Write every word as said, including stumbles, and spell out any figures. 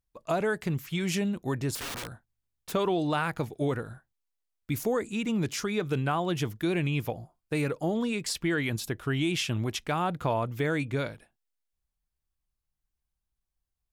utter confusion or disorder, total lack of order. Before eating the tree of the knowledge of good and evil, they had only experienced a creation which God called very good.